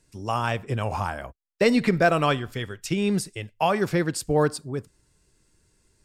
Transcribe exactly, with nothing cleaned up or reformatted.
live in Ohio. Then you can bet on all your favorite teams in all your favorite sports with